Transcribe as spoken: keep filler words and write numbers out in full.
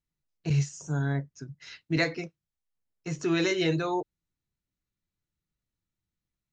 Exacto. Mira que estuve leyendo